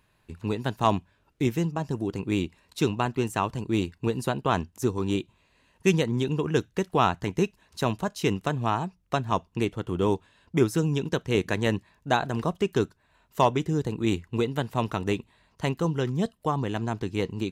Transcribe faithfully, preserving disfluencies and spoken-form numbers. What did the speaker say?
Nguyễn Văn Phong, Ủy viên Ban Thường vụ Thành ủy, Trưởng Ban Tuyên giáo Thành ủy Nguyễn Doãn Toản dự hội nghị. Ghi nhận những nỗ lực, kết quả, thành tích trong phát triển văn hóa, văn học, nghệ thuật thủ đô, biểu dương những tập thể cá nhân đã đóng góp tích cực, Phó Bí thư Thành ủy Nguyễn Văn Phong khẳng định, thành công lớn nhất qua mười lăm năm thực hiện nghị